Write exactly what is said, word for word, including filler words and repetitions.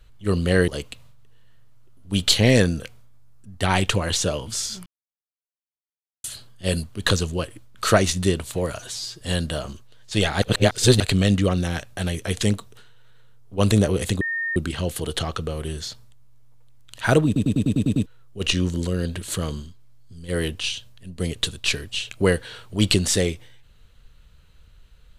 you're married, like we can die to ourselves, and because of what Christ did for us. And um, so yeah, I, yeah, I commend you on that. And I, I think one thing that I think would be helpful to talk about is how do we what you've learned from marriage and bring it to the church, where we can say,